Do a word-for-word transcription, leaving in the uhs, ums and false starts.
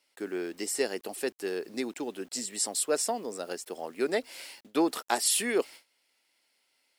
que le dessert est en fait né autour de dix-huit cent soixante dans un restaurant lyonnais. D'autres assurent